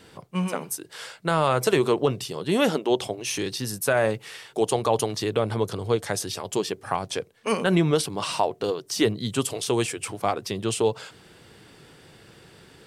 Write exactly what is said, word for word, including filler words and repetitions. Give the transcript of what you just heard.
嗯、这样子。那这里有个问题哦，因为很多同学其实在国中高中阶段他们可能会开始想要做一些 project、嗯、那你有没有什么好的建议，就从社会学出发的建议，就是说